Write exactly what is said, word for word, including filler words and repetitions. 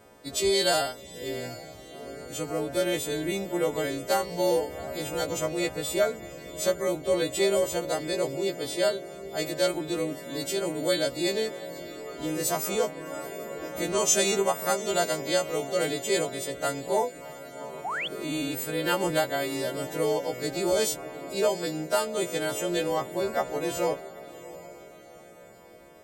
Era, eh, esos productores, el vínculo con el tambo, que es una cosa muy especial. Ser productor lechero, ser tambero es muy especial. Hay que tener cultura lechera, Uruguay la tiene. Y el desafío que no seguir bajando la cantidad de productores lecheros, que se estancó y frenamos la caída. Nuestro objetivo es ir aumentando y generación de nuevas cuencas, por eso